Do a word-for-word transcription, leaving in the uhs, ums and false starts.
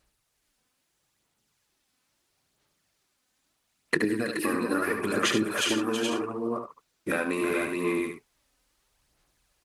كده كده يعني انا بحب الاكشن عشان هو هو يعني يعني